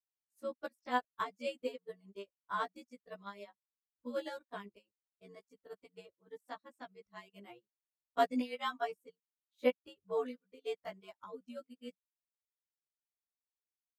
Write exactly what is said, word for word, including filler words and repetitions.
super star Ajay ദേവ്ഗണിന്റെ ആദ്യ ചിത്രമായ Phool our Kante എന്ന ചിത്രത്തിന്റെ ഒരു സഹസംവിധായകനായി പതിനേഴാം വയസ്സിൽ ഷെട്ടി ബോളിവുഡിലെ തന്റെ ഔദ്യോഗിക